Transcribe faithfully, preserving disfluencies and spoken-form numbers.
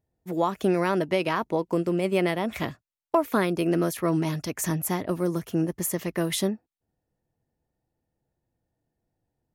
walking around the Big Apple con tu media naranja, or finding the most romantic sunset overlooking the Pacific Ocean.